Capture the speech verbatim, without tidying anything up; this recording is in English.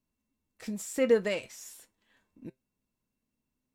consider this.